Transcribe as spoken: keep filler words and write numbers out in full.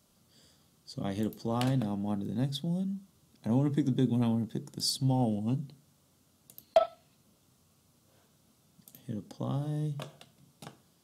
So I hit apply, now I'm on to the next one. I don't want to pick the big one, I want to pick the small one. Hit apply.